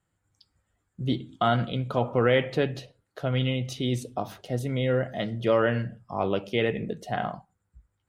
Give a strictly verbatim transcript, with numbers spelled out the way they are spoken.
The unincorporated communities of Casimir and Joran are located in the town.